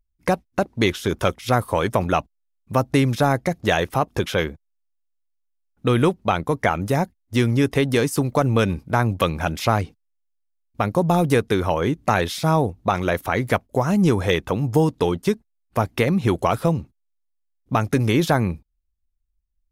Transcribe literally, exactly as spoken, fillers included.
cách tách biệt sự thật ra khỏi vòng lặp và tìm ra các giải pháp thực sự. Đôi lúc bạn có cảm giác dường như thế giới xung quanh mình đang vận hành sai. Bạn có bao giờ tự hỏi tại sao bạn lại phải gặp quá nhiều hệ thống vô tổ chức và kém hiệu quả không? Bạn từng nghĩ rằng